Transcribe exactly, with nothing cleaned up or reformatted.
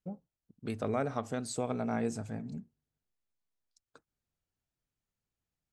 بيطلع لي حرفيا الصور اللي انا عايزها، فاهمني؟